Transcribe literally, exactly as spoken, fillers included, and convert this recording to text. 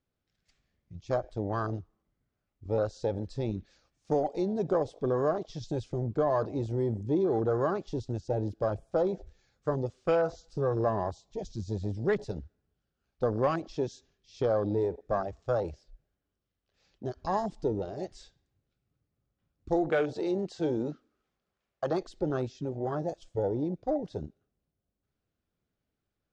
In chapter one, verse seventeen, for in the gospel a righteousness from God is revealed, a righteousness that is by faith from the first to the last, just as it is written, the righteous shall live by faith. Now after that, Paul goes into an explanation of why that's very important.